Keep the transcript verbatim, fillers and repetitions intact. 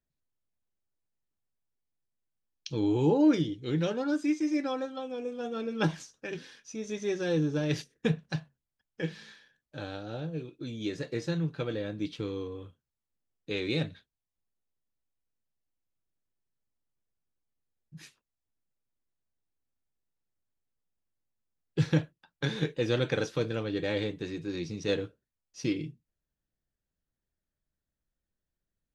Uy, uy, no, no, no, sí, sí, sí, no hables más, no hables más, no hables más. Sí, sí, sí, esa es, esa es. Ah, y esa, esa nunca me la habían dicho eh, bien. Eso es lo que responde la mayoría de gente, si te soy sincero. Sí.